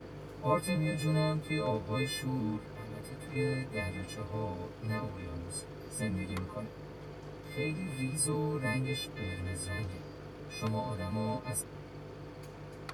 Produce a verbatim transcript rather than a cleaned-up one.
فاطمه جان توی آب‌های شور توی دریاچه ها نه اقیانوس زندگی میکنه. خیلی ریز و رنگش قرمز رنگه. شما آدم ها از